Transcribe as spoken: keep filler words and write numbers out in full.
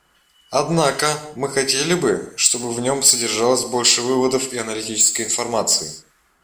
Однако мы хотели бы, чтобы в нем содержалось больше выводов и аналитической информации.